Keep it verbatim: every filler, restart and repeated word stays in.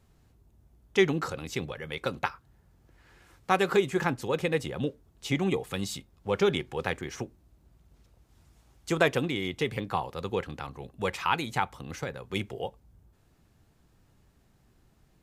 这种可能性我认为更大。大家可以去看昨天的节目，其中有分析，我这里不再赘述。就在整理这篇稿子的过程当中，我查了一下彭帅的微博。